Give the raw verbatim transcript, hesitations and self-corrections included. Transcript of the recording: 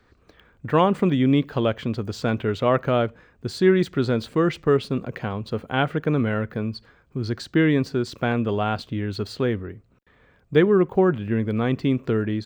Drawn from the unique collections of the Center's archive, the series presents first-person accounts of African Americans whose experiences spanned the last years of slavery. They were recorded during the nineteen thirties